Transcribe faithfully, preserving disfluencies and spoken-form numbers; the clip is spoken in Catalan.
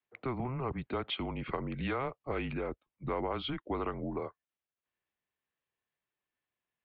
Es tracta d'un habitatge unifamiliar aïllat, de base quadrangular.